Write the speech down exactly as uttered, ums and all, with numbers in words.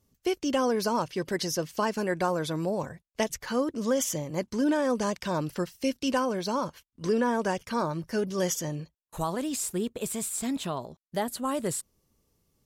fifty dollars off your purchase of five hundred dollars or more. That's code LISTEN at Blue Nile dot com for fifty dollars off. Blue Nile dot com, code LISTEN. Quality sleep is essential. That's why this...